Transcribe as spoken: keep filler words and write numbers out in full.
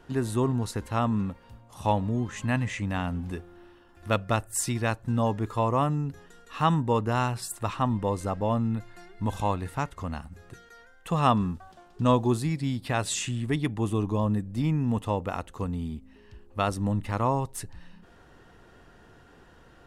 ظلم و ستم خاموش ننشینند و بدسیرت نابکاران هم با دست و هم با زبان مخالفت کنند. تو هم ناگزیری که از شیوه بزرگان دین متابعت کنی و از منکرات